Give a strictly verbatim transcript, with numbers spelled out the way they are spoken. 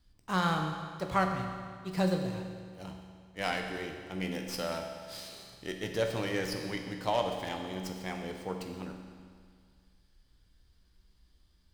um, department because of that. Yeah, yeah, I agree. I mean, it's uh, it, it definitely is. We we call it a family. It's a family of fourteen hundred